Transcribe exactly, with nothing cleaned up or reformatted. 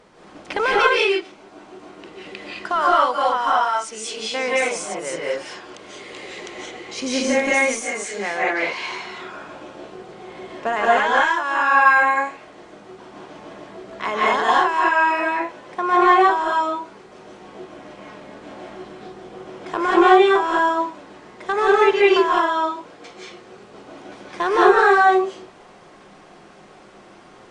Come on, baby. Coco Pops. She's very sensitive. She's, She's a very sensitive ferret. But I, but I love her. I love, I love her. Come on, Yoho. Come on, Yoho. Come on, Repo. Come on.